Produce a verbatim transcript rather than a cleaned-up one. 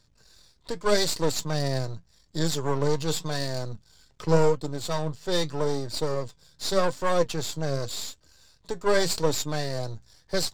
The graceless man is a religious man, clothed in his own fig leaves of self-righteousness. The graceless man has